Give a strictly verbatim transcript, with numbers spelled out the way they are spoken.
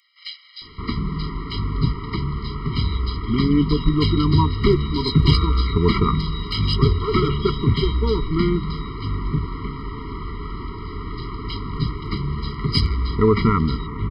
Man, don't be looking at my bitch, motherfucker. So what's up? Let's step the fuck off, man. Hey, what's happening?